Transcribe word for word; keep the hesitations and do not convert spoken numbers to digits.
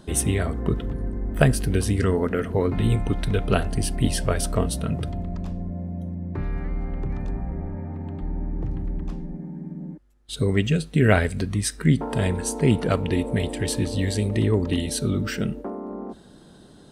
A C output. Thanks to the zero-order hole, the input to the plant is piecewise constant. So we just derived the discrete time state update matrices using the O D E solution.